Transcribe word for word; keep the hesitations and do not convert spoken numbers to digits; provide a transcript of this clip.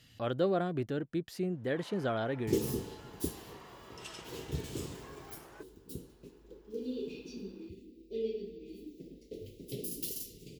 अर्द वरांभीतर पिप्सीन देडशे जळारां गिळिल्लीं.